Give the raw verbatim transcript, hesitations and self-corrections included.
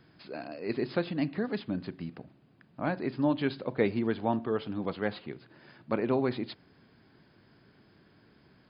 uh, it, it's such an encouragement to people. All right? It's not just, okay, here is one person who was rescued, but it always it's